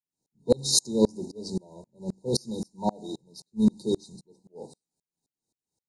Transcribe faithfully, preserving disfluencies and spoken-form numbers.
Mitch steals the Gizmo and impersonates Marty in his communications with Wolf.